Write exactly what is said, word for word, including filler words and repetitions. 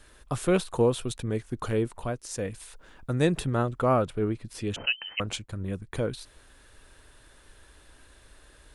Our first course was to make the cave quite safe, and then to mount guards where we could see a bunch near the coast.